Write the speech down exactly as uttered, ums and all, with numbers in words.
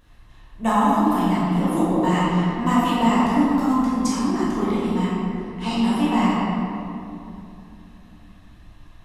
Đó không phải là nghĩa vụ của bà, mà vì bà thương con thương cháu mà thôi đấy em ạ. Hãy nói với bà.